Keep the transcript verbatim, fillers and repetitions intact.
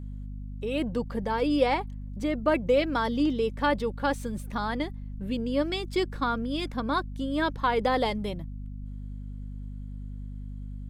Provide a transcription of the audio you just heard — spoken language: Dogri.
एह् दुखदाई ऐ जे बड्डे माली लेखा जोखा संस्थान विनियमें च खामियें थमां कि'यां फायदा लैंदे न।